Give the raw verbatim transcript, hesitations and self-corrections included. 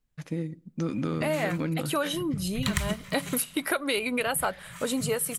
parte do, do, do É, é que demônio. hoje em dia, né? Fica meio engraçado. Hoje em dia, assim,